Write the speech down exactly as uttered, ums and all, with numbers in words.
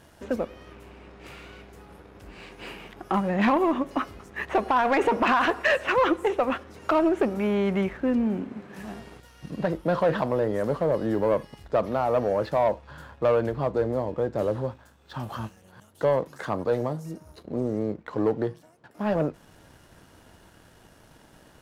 รู้สึกแบบเอาแล้วสปาร์กไม่สปาร์กสปาร์กไม่สปาร์กก็รู้สึกดีดีขึ้นไม่ไม่ค่อยทำอะไรอย่างเงี้ยไม่ค่อยแบบอยู่มาแบบจับหน้าแล้วบอกว่าชอบเราเลยนึกภาพตัวเองไม่ออกก็เลยจับแล้วพูดว่าชอบครับก็ขำตัวเองมั้งขนลุกดิไม่มัน